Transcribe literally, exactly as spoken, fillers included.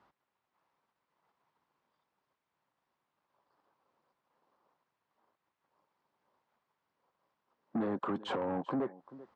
네, 그렇죠. 근데